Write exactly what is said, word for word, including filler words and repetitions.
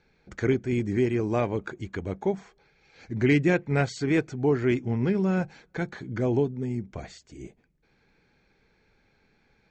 Открытые двери лавок и кабаков глядят на свет Божий уныло, как голодные пасти.